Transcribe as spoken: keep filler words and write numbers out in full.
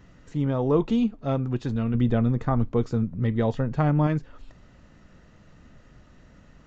female Loki, um, which is known to be done in the comic books and maybe alternate timelines.